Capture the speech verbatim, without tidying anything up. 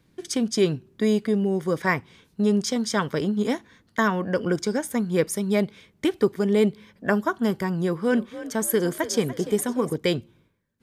Chương trình tuy quy mô vừa phải nhưng trang trọng và ý nghĩa, tạo động lực cho các doanh nghiệp, doanh nhân tiếp tục vươn lên, đóng góp ngày càng nhiều hơn cho sự phát triển kinh tế xã hội của tỉnh.